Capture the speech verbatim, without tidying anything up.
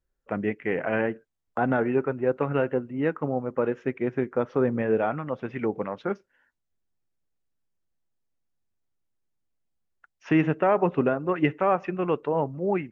también que hay, han habido candidatos a la alcaldía, como me parece que es el caso de Medrano, no sé si lo conoces. Sí, se estaba postulando y estaba haciéndolo todo muy